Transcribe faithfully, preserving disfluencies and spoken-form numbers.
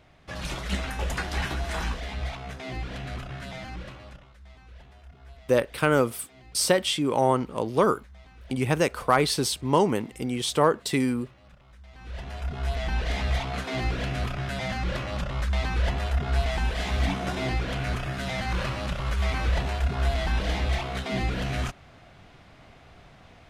that kind of sets you on alert. And you have that crisis moment and you start to